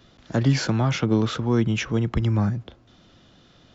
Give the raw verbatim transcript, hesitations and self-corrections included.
алиса маша голосовое ничего не понимает